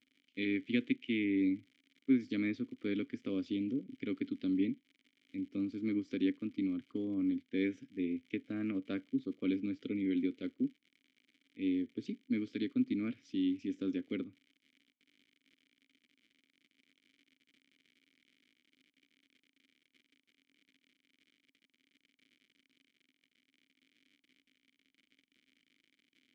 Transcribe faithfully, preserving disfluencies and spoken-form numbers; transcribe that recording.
Eh, fíjate que pues ya me desocupé de lo que estaba haciendo y creo que tú también. Entonces me gustaría continuar con el test de qué tan otakus o cuál es nuestro nivel de otaku. Eh, pues sí, me gustaría continuar si, si estás de acuerdo.